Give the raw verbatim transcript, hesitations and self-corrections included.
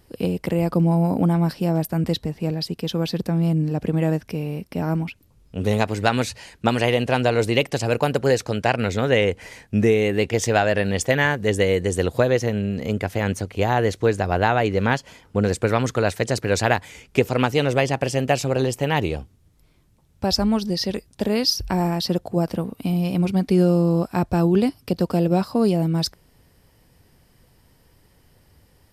eh, crea como una magia bastante especial, así que eso va a ser también la primera vez que, que hagamos. Venga, pues vamos, vamos a ir entrando a los directos, a ver cuánto puedes contarnos, ¿no? De, de, de qué se va a ver en escena, desde, desde el jueves en, en Café Antxokia, después Daba Daba y demás. Bueno, después vamos con las fechas, pero Sara, ¿qué formación os vais a presentar sobre el escenario? Pasamos de ser tres a ser cuatro. Eh, hemos metido a Paule, que toca el bajo, y además